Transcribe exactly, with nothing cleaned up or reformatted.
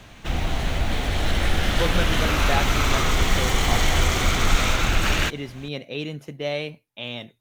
Welcome everybody back to the It is me and Aiden today, and